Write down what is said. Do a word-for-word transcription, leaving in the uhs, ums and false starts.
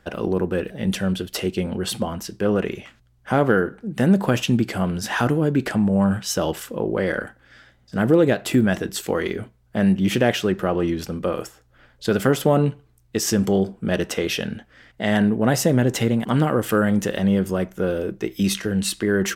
a little bit in terms of taking responsibility. However, then the question becomes, how do I become more self-aware? And I've really got two methods for you, and you should actually probably use them both. So the first one is simple meditation. And when I say meditating, I'm not referring to any of like the, the Eastern spiritual